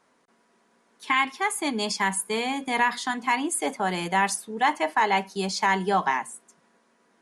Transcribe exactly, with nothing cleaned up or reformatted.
کرکس نشسته درخشانترین ستاره در صورت فلکی شلیاق است.